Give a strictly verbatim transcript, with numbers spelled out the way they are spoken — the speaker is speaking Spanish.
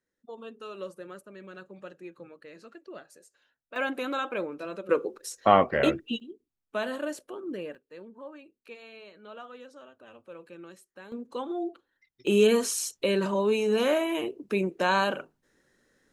momento los demás también van a compartir como que eso que tú haces. Pero entiendo la pregunta, no te preocupes. Ah, ok. Y para responderte, un hobby que no lo hago yo sola, claro, pero que no es tan común, y es el hobby de pintar